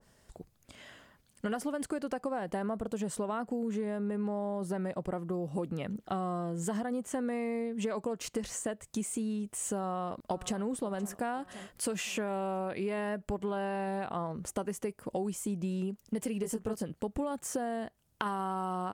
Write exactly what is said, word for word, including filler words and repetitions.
No na Slovensku je to takové téma, protože Slováků žije mimo zemi opravdu hodně. Za hranicemi žije okolo čtyři sta tisíc občanů Slovenska, což je podle statistik O E C D necelých deset procent populace a